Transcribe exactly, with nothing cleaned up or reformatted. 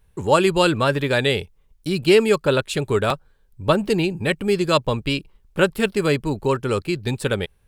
Volleyball మాదిరిగానే, ఈ game యొక్క లక్ష్యం కూడా బంతిని నెట్ మీదుగా పంపి, ప్రత్యర్థి వైపు కోర్టులోకి దించడమే.